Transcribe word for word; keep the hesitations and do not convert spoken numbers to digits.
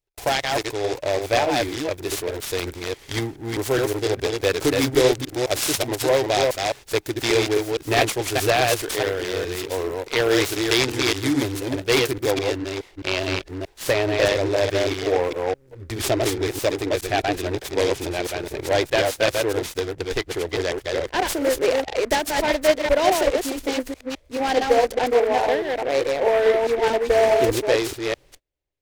practical uh, value of this sort of thing. You referred to a little bit that could we build a system of robots that could deal with natural disaster areas or areas of danger to humans, and they could go in and sandbag a levee or, or do something with something that's happened in an explosion and that kind of thing, right? That's, that's sort of the, the picture of where that goes. Absolutely. That's part of it, but also if you think you want to build underwater, right, or you want to build in space, yeah.